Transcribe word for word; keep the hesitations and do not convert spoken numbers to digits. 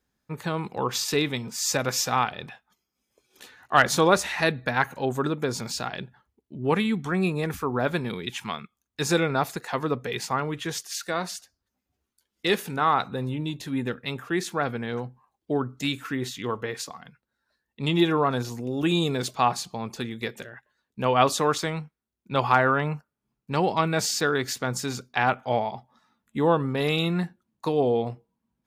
income or savings set aside. All right, so let's head back over to the business side. What are you bringing in for revenue each month? Is it enough to cover the baseline we just discussed? If not, then you need to either increase revenue or decrease your baseline. And you need to run as lean as possible until you get there. No outsourcing, no hiring, no unnecessary expenses at all. Your main goal